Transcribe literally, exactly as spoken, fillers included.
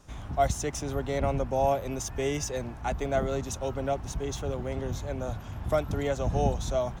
our sixes were getting on the ball in the space, and I think that really just opened up the space for the wingers and the front three as a whole. So